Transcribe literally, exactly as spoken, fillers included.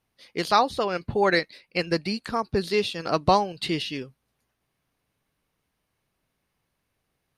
It's also important in the decomposition of bone tissue.